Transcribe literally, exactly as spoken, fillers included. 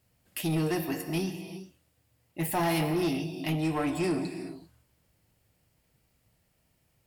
Can you live with me? If I am me and you are you,